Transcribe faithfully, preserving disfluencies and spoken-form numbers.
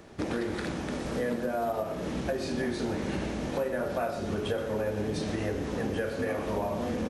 And uh, I used to do some play down classes with Jeff Orlando. He used to be in, in Jeff's band for a while.